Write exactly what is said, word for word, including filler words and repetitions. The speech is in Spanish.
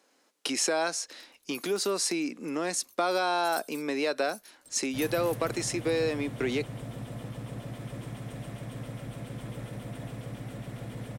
quizás, incluso si no es paga inmediata, si yo te hago partícipe de mi proyecto,